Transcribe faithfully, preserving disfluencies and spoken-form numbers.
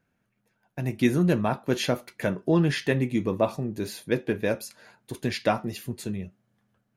Eine gesunde Marktwirtschaft kann ohne ständige Überwachung des Wettbewerbs durch den Staat nicht funktionieren.